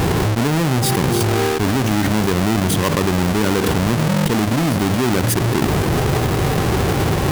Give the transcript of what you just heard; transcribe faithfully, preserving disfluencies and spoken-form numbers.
De la même instance, le lieu du jugement dernier ne sera pas demandé à l'être humain qu'à l'Église de Dieu l'accepter.